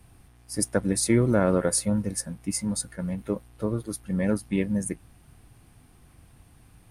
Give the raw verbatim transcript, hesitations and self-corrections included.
Se estableció la adoración del Santísimo Sacramento todos los primeros viernes de